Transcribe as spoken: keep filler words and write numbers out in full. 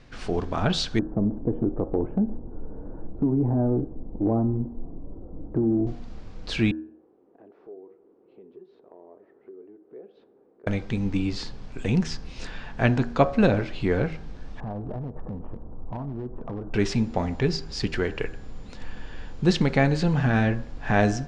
four bars with some special proportions. So we have one, two, three and four hinges or revolute pairs connecting these links, and the coupler here has an extension on which our tracing point is situated. This mechanism had has